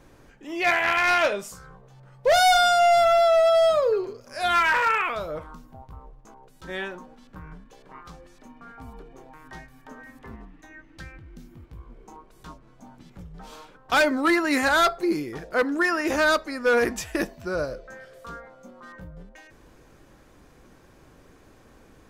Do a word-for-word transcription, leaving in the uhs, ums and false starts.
Yes! Woo! Ah! And I'm really happy. I'm really happy that I did that.